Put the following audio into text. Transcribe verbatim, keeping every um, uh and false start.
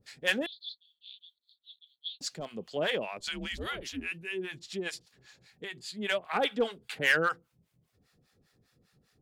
And then come the playoffs, at least right. it's just, it's, you know, I don't care